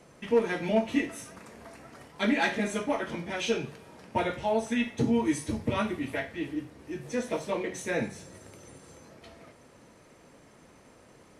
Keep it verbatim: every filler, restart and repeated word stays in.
People have more kids. I mean, I can support the compassion, but the policy tool is too blunt to be effective. It, it just does not make sense.